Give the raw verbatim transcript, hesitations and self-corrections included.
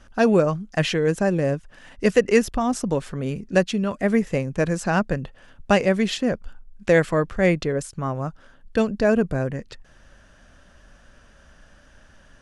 I will, as sure as I live, if it is possible for me, let you know everything that has happened, by every ship. Therefore pray, dearest Mawa, don't doubt about it.